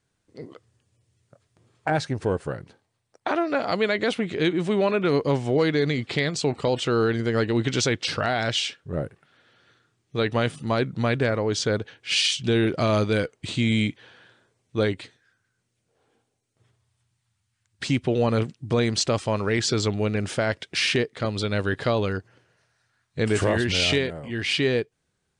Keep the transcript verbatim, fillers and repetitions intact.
asking for a friend. I don't know. I mean, I guess we, if we wanted to avoid any cancel culture or anything like it, we could just say trash. Right. Like my my my dad always said sh there uh, that he like people want to blame stuff on racism when in fact shit comes in every color, and if Trust you're me, shit, you're shit.